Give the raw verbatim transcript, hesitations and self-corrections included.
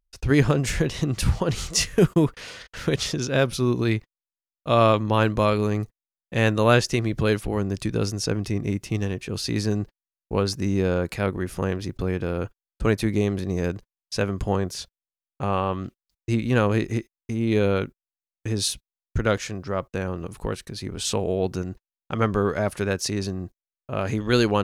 three hundred twenty-two, which is absolutely uh, mind-boggling. And the last team he played for in the two thousand seventeen eighteen N H L season was the uh, Calgary Flames. He played uh, twenty-two games and he had seven points. Um, he, you know, he, he uh, his production dropped down, of course, because he was so old. And I remember after that season, uh, he really wanted